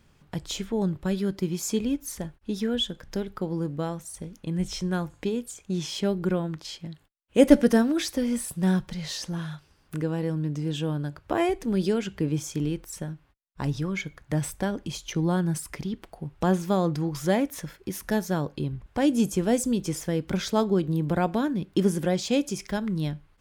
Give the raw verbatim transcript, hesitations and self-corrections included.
Отчего он поет и веселится, ежик только улыбался и начинал петь еще громче. «Это потому, что весна пришла», — говорил медвежонок, — «поэтому ежик и веселится». А ежик достал из чулана скрипку, позвал двух зайцев и сказал им: «Пойдите, возьмите свои прошлогодние барабаны и возвращайтесь ко мне».